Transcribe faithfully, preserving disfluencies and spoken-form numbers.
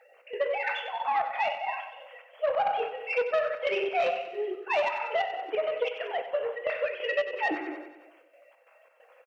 The National Archives. So what piece of paper did he take? I asked him the other day, like, what is the Declaration of Independence?